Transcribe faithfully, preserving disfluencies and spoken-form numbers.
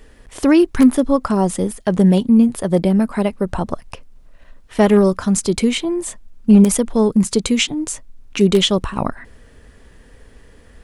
Three principal causes of the maintenance of the democratic republic: federal constitutions, municipal institutions, judicial power.